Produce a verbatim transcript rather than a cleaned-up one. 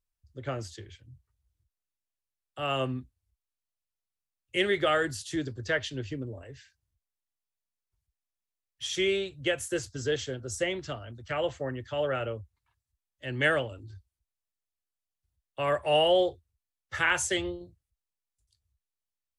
the Constitution. Um, in regards to the protection of human life, she gets this position at the same time that California, Colorado, and Maryland are all passing